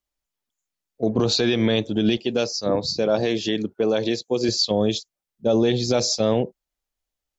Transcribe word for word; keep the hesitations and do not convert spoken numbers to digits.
O procedimento de liquidação será regido pelas disposições da legislação